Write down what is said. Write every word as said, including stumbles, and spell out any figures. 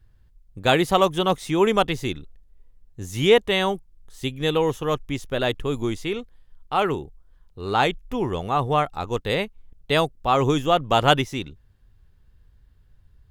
গাড়ী চালকজনক চিঞৰি মাতিছিল যিয়ে তেওঁক ছিগনেলৰ ওচৰত পিছ পেলাই থৈ গৈছিল আৰু লাইটটো ৰঙা হোৱাৰ আগতে তেওঁক পাৰ হৈ যোৱাত বাধা দিছিল।